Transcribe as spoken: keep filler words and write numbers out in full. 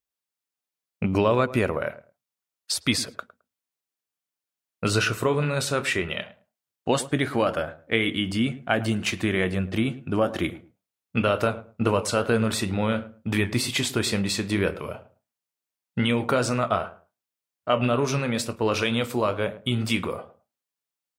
Глава первая. Список. Зашифрованное сообщение. Пост перехвата эй и ди один четыре один три два три. Дата двадцатое ноль седьмое две тысячи сто семьдесят девятого. Не указано А. Обнаружено местоположение флага «Индиго».